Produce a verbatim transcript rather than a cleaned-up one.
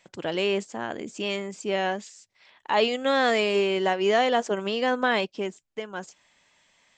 naturaleza, de ciencias. Hay una de la vida de las hormigas, mae, que es demasiado